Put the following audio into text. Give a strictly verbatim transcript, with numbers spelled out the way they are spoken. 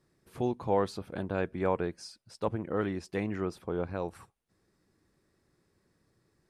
Full course of antibiotics. Stopping early is dangerous for your health.